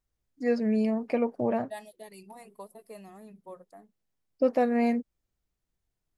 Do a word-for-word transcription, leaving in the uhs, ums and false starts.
Dios mío, qué locura. La anotaremos en cosas que no nos importan. Totalmente.